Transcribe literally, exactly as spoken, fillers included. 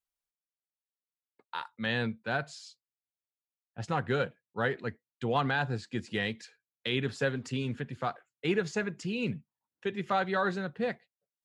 uh, man, that's that's not good, right? Like D'Wan Mathis gets yanked, eight of seventeen, fifty-five, eight of seventeen, fifty-five yards and a pick.